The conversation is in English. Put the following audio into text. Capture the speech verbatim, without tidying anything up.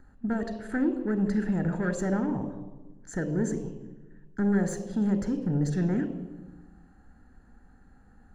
"But Frank wouldn't have had a horse at all," said Lizzie, "unless he had taken Mister Knapp."